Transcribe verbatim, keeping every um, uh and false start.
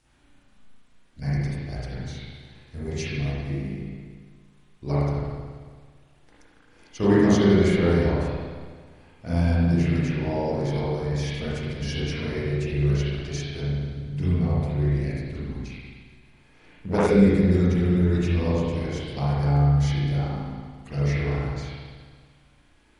negative patterns, in which you might be locked up. So we consider this very helpful. And this ritual is always structured in such a way that you as a participant do not really have to do much. The best thing you can do during the ritual is just lie down, sit down, close your eyes.